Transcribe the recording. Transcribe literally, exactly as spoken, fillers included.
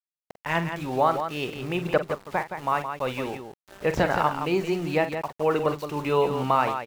and the one A may be the perfect mic for you. It's an amazing yet affordable studio mic